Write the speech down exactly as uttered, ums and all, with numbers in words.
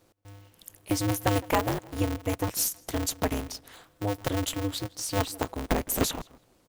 És més delicada i amb pètals transparents molt translúcids si els toca un raig de sol.